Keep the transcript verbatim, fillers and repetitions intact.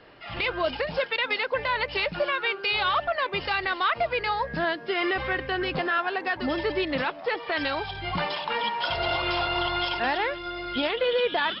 నేను వద్దని చెప్పినా వినకుండా అలా చేస్తున్నావేంటి? ఆపు నోబితా, నా మాట విను. చేన పెడుతుంది, ఇక నా వల్ల కాదు. ముందు దీన్ని రబ్ చేస్తాను. అరే ఏంటిది డార్క్